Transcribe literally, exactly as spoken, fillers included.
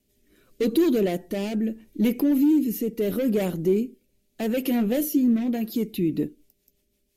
Autour de la table, les convives s'étaient regardés avec un vacillement d'inquiétude.